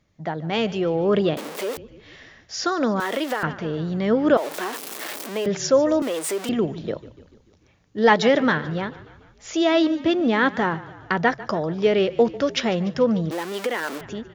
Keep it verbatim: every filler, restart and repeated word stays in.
dal Medio Oriente sono arrivate in Europa nel solo mese di luglio. La Germania si è impegnata ad accogliere ottocentomila migranti